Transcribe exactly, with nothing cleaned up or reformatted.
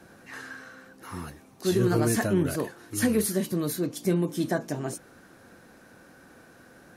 これでもなんかさ、うん、そう作業してた人のすごい起点も聞いたって話。